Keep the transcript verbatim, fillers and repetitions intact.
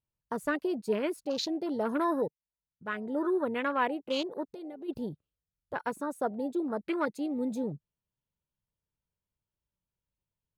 असां खे जंहिं स्टेशन ते लहिणो हो, बेंगलुरु वञण वारी ट्रेन उते न बीठी, त असां सभिनी जूं मतियूं अची मुंझियूं।